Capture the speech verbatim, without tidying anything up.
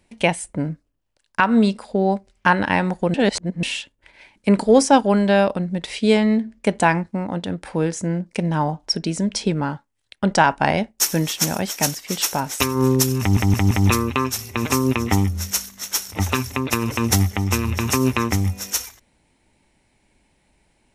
Gästen am Mikro an einem runden Tisch, in großer Runde und mit vielen Gedanken und Impulsen genau zu diesem Thema. Und dabei wünschen wir euch ganz viel Spaß.